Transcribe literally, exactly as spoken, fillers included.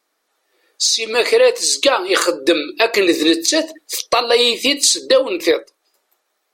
Sima kra tezga ixeddem akken d nettat teṭṭalay-it-id seddaw n tiṭ.